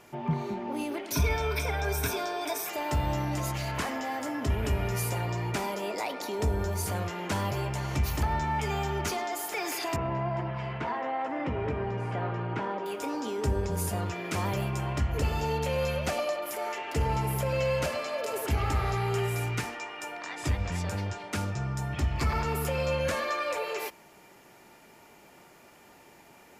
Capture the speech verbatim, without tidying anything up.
We were too close to the stars. I never knew somebody like you, somebody falling just as hard. I'd rather lose somebody than you, somebody. Maybe it's a blessing in disguise. I said so. I see my